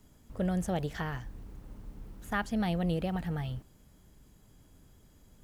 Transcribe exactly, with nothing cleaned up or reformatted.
คุณนนท์สวัสดีค่ะทราบใช่ไหมวันนี้เรียกมาทำไม